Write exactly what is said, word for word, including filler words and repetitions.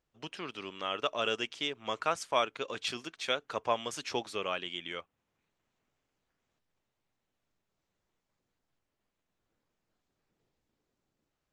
Bu tür durumlarda aradaki makas farkı açıldıkça kapanması çok zor hale geliyor.